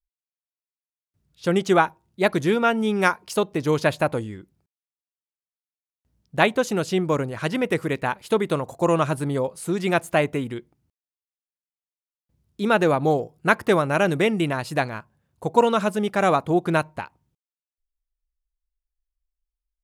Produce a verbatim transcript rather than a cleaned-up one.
初日は約じゅうまんにんが競って乗車したという。大都市のシンボルに初めて触れた人々の心の弾みを数字が伝えている。今ではもうなくてはならぬ便利な足だが、心の弾みからは遠くなった。